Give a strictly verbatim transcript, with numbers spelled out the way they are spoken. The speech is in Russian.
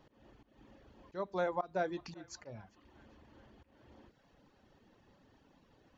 Теплая вода Ветлицкая.